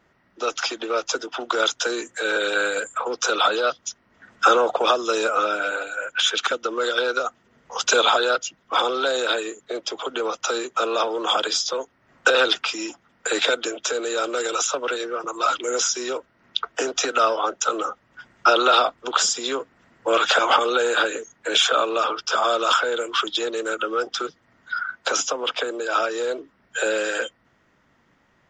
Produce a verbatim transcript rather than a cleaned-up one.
dadkii dhibaatada ku gaartay hotel Hayat anoo ku hadlay shirkadda magaceeda hotel Hayat waxaan leeyahay intii ku dhimatay Allah u naxariisto ehelkii ay ka dhinteen iyo annagana sabr iyo Allah naga siiyo intii dhaawacantana Allah bogsiyo warka waxaan leeyahay insha Allah ta'ala khayran fujeynina dhamaantood kastamarkayna ahaayeen